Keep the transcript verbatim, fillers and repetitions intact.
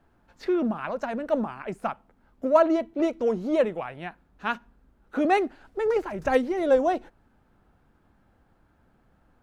ชื่อหมาแล้วใจมันก็หมาไอสัตว์กูว่าเรียกเรียกตัวเหี้ยดีกว่าอย่างเงี้ยฮะคือแม่งแม่งไม่ใส่ใจเหี้ยเลยเว้ย